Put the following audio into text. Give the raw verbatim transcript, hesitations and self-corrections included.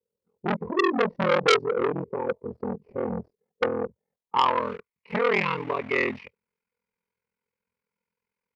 we pretty much know there's an eighty-five percent chance that our carry-on luggage